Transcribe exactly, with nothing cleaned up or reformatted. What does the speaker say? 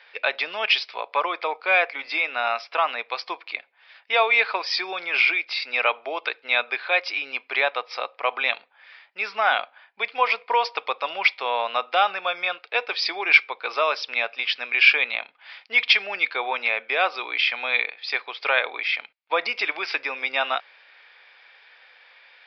Одиночество порой толкает людей на странные поступки. Я уехал в село не жить, не работать, не отдыхать и не прятаться от проблем. Не знаю, быть может просто потому, что на данный момент это всего лишь показалось мне отличным решением, ни к чему никого не обязывающим и всех устраивающим. Водитель высадил меня на...